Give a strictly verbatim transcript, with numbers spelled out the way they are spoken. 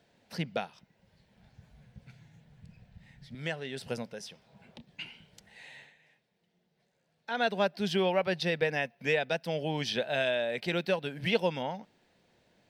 Trip Bar. Une merveilleuse présentation. À ma droite, toujours, Robert J. Bennett, né à Bâton Rouge, euh, qui est l'auteur de huit romans.